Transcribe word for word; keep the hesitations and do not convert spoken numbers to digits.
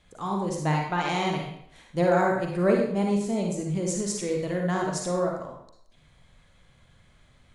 All this backed by Annie. There are a great many things in his history that are not historical.